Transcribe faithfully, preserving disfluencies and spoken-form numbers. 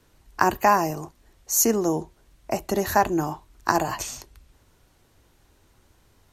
Ar gael, sylw, edrych arno, arall.